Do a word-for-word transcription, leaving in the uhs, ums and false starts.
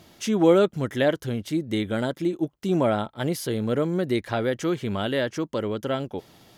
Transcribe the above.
ची वळख म्हटल्यार थंयचीं देगणांतलीं उक्ती मळां आनी सैमरम्य देखाव्याच्यो हिमालयाच्यो पर्वतरांको.